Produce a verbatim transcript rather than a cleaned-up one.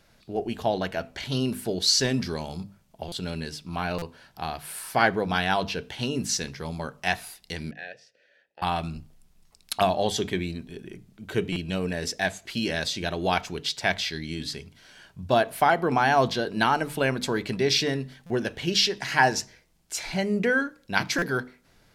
what we call like a painful syndrome, also known as myo, uh, fibromyalgia pain syndrome, or F M S. Um, uh, also could be could be known as F P S. You got to watch which text you're using. But fibromyalgia, non-inflammatory condition where the patient has tender, not trigger,